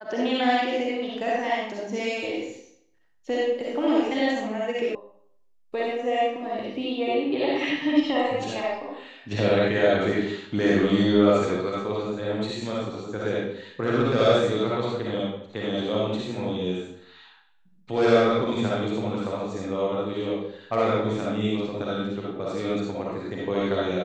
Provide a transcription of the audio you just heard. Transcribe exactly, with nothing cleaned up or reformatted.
tenía nada que hacer en mi casa, entonces, o sea, es como dicen las mamás de que puedes hacer como de, sí, ya limpié la casa, ya qué hago. Ya habrá que darse, leer un libro, hacer otras cosas, hay muchísimas cosas que hacer. Por ejemplo, te voy a decir otra cosa que me, que me ayuda muchísimo y es poder hablar con mis amigos como lo estamos haciendo ahora tú y yo, hablar con mis amigos, contarles mis preocupaciones, compartir tiempo de calidad.